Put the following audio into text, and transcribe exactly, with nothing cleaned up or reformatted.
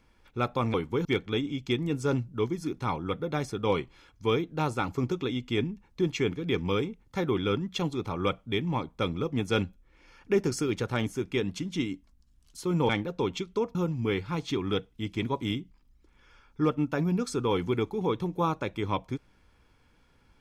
là toàn nổi với việc lấy ý kiến nhân dân đối với dự thảo luật đất đai sửa đổi với đa dạng phương thức lấy ý kiến, tuyên truyền các điểm mới, thay đổi lớn trong dự thảo luật đến mọi tầng lớp nhân dân. Đây thực sự trở thành sự kiện chính trị sôi nổi, ngành đã tổ chức tốt hơn mười hai triệu lượt ý kiến góp ý. Luật Tài nguyên nước sửa đổi vừa được Quốc hội thông qua tại kỳ họp thứ